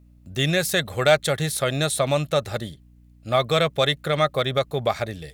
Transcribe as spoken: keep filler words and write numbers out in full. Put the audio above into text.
ଦିନେ ସେ ଘୋଡ଼ା ଚଢ଼ି ସୈନ୍ୟସମନ୍ତ ଧରି, ନଗର ପରିକ୍ରମା କରିବାକୁ ବାହାରିଲେ ।